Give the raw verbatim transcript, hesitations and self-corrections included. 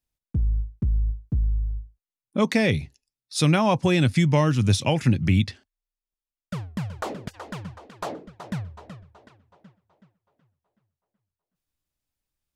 Okay, so now I'll play in a few bars of this alternate beat.